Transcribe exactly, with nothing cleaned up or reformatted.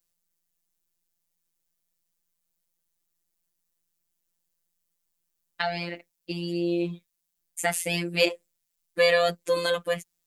A ver, y se hace ve, pero tú no lo puedes.